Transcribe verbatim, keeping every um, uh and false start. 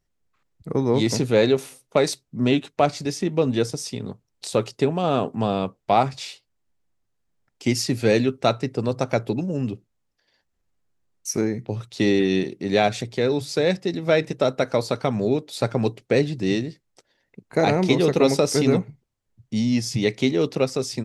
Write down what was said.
Ô, E louco. esse velho faz meio que parte desse bando de assassino. Só que tem uma, uma parte que esse velho tá tentando atacar todo mundo. Sei. Porque ele acha que é o certo, ele vai tentar atacar o Sakamoto, o Sakamoto perde dele. Caramba, o Aquele outro Sakamoto perdeu. assassino. Isso, e aquele outro assassino